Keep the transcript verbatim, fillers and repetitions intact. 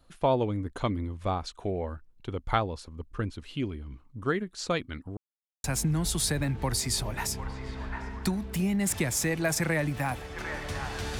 Following the coming of Vascor to the palace of the Prince of Helium, great excitement. No suceden por sí solas. Tú tienes que hacerlas realidad.